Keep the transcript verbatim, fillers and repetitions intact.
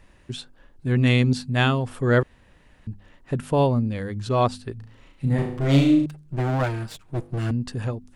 Their names, now forever, had fallen there exhausted, and had breathed their last with none to help them.